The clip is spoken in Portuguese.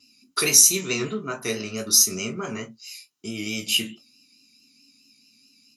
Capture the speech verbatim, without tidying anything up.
Cresci vendo na telinha do cinema, né, e tipo